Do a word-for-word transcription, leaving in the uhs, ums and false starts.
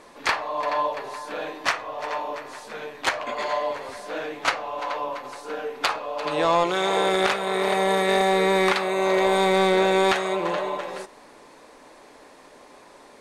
Yonun